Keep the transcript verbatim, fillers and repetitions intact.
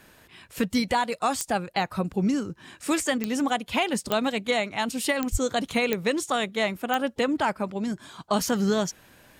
Fordi der er det os, der er kompromis. Fuldstændig ligesom radikale strømmeregering er en Socialdemokratiet radikale venstre regering, for der er det dem, der er kompromis, og så videre.